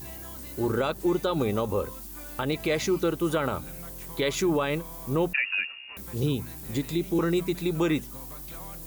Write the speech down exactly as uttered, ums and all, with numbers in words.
उर्राक उरता म्हयनोभर. आनी कॅश्यू तर तूं जाणा, कॅश्यू वायन नो न्ही, जितली पोरणी तितली बरीच.